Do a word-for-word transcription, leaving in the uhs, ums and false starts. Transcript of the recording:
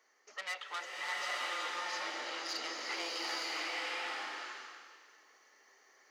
The net was the